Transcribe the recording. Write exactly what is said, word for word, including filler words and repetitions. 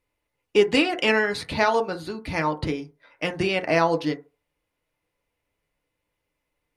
It then enters Kalamazoo County and then Elgin.